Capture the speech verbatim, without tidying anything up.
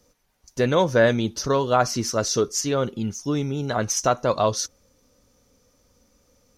Denove mi tro lasis la socion influi min anstataŭ aŭskulti.